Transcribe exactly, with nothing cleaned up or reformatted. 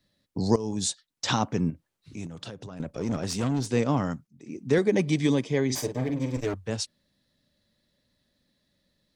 Rose, Toppin, you know, type lineup. You know, as young as they are, they're going to give you, like Harry said, they're going to give you their best